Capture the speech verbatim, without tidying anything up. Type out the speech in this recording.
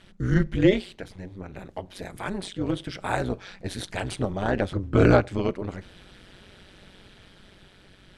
üblich, das nennt man dann Observanz juristisch, also es ist ganz normal, dass geböllert wird und